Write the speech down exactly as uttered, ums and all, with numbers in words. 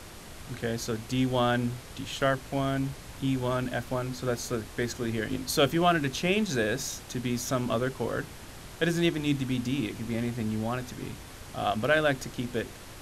Okay, so D one, D sharp one, E one, F one, so that's basically here. So if you wanted to change this to be some other chord, it doesn't even need to be D, it could be anything you want it to be. Um, but I like to keep it